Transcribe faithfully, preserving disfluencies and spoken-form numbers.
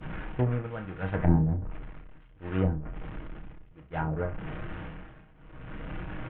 พรุ่งนี้เป็นวันหยุดราชการนะรู้ยังหยุดยาวด้วย